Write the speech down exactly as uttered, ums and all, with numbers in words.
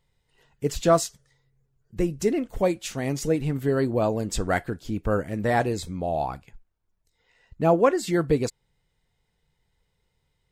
It's just they didn't quite translate him very well into Record Keeper, and that is Mog. Now, what is your biggest...